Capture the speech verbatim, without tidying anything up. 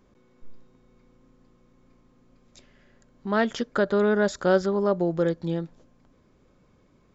мальчик который рассказывал об оборотне